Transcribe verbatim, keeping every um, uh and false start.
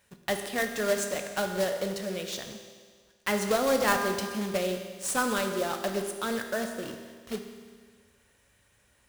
as characteristic of the intonation, as well adapted to convey some idea of its unearthly